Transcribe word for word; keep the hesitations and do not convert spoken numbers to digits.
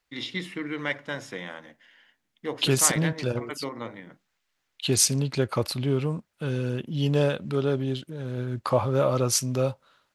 İlişkiyi sürdürmektense yani. Yoksa sahiden Kesinlikle insanlar evet. zorlanıyor. Kesinlikle katılıyorum. Ee, yine böyle bir e, kahve arasında